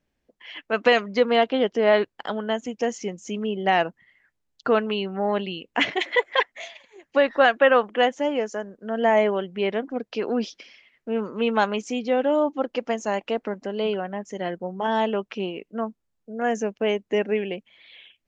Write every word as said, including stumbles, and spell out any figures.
Pe- Pero yo mira que yo tuve al- una situación similar con mi Molly. Fue cua- pero gracias a Dios a- nos la devolvieron porque, uy, mi, mi mami sí lloró porque pensaba que de pronto le iban a hacer algo malo, que no, no, eso fue terrible.